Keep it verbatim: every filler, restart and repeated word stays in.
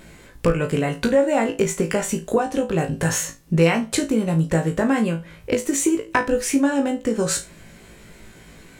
por lo que la altura real es de casi cuatro plantas. De ancho tiene la mitad de tamaño, es decir, aproximadamente dos.